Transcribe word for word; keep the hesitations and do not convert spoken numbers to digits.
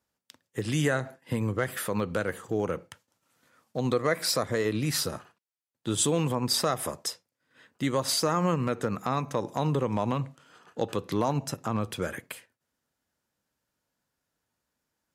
Elia ging weg van de berg Horeb. Onderweg zag hij Elisa, de zoon van Safat. Die was samen met een aantal andere mannen op het land aan het werk.